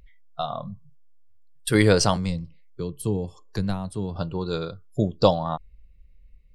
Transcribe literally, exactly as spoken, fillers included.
呃 Twitter 上面有做跟大家做很多的互动啊，